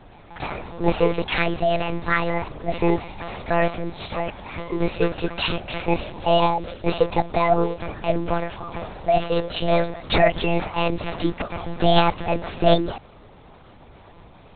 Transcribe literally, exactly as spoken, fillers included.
Listen to Kaizen virus. Listen to Spartan Strike. Listen to Texas and listen to bells and waterfalls. Listen to churches and steeples dance and sing.